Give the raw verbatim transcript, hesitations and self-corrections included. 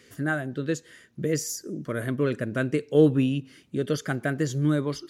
Nada, entonces ves, por ejemplo, el cantante Obi y otros cantantes nuevos